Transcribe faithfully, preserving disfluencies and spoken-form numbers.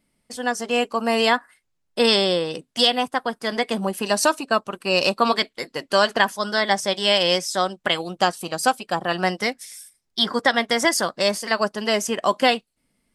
es una serie de comedia, eh, tiene esta cuestión de que es muy filosófica, porque es como que te- te- todo el trasfondo de la serie es, son preguntas filosóficas realmente. Y justamente es eso, es la cuestión de decir, ok.